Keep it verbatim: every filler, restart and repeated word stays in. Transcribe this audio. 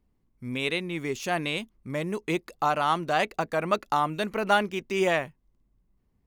ਮੇਰੇ ਨਿਵੇਸ਼ਾਂ ਨੇ ਮੈਨੂੰ ਇੱਕ ਆਰਾਮਦਾਇਕ ਅਕਰਮਕ ਆਮਦਨ ਪ੍ਰਦਾਨ ਕੀਤੀ ਹੈ।